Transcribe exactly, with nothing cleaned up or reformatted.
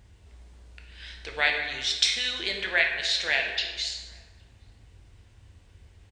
The writer used two indirectness strategies.